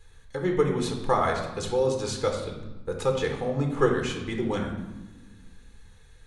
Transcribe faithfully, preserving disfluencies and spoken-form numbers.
Everybody was surprised, as well as disgusted, that such a homely critter should be the winner.